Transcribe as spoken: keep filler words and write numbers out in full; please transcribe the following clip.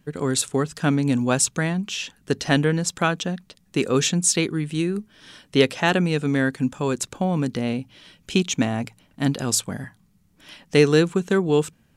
or is forthcoming in West Branch, The Tenderness Project, the Ocean State Review, the Academy of American Poets Poem-A-Day, Peach Mag, and elsewhere. They live with their wolf